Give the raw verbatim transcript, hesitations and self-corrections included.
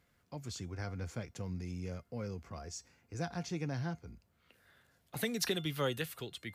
obviously would have an effect on the uh, oil price. Is that actually going to happen? I think it's going to be very difficult, to be